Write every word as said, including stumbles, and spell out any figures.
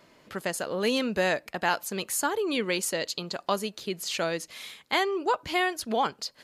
Professor Liam Burke about some exciting new research into Aussie kids shows and what parents want.